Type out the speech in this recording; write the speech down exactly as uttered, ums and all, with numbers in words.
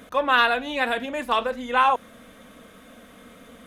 ก็มาแล้วนี่ไงทำไมพี่ไม่ซ้อมสักทีเล่า